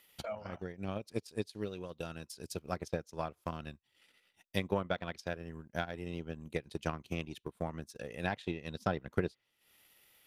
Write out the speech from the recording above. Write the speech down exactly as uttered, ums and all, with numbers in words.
So, I agree. No, it's it's it's really well done. It's it's a, like I said, it's a lot of fun, and and going back and like I said, I didn't, I didn't even get into John Candy's performance, and actually, and it's not even a criticism.